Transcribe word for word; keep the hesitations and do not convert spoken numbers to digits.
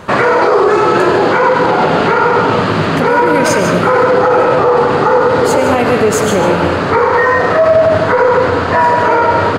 Come over here, Shady. Say hi to this kitty.